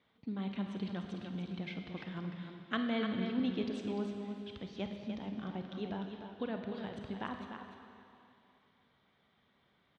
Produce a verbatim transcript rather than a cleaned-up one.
Im Mai kannst du dich noch zum Female Leadership Programm anmelden. Im Juni geht es los. Sprich jetzt mit deinem Arbeitgeber oder buche als Privat.